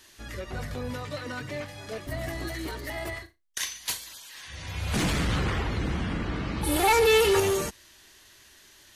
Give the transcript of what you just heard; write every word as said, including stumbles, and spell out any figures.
बना के तेरे लिए तेरे